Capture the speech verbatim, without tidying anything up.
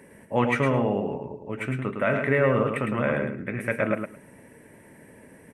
Ocho, ocho en total, creo, ocho, nueve, tendré que sacarla.